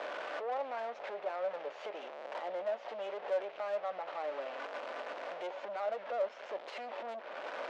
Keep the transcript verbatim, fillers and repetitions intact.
four miles per gallon in the city, and an estimated thirty-five on the highway. This Sonata boasts a two point